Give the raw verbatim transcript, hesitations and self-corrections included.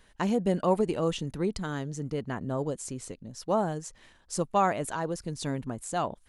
I had been over the ocean three times and did not know what seasickness was, so far as I was concerned myself.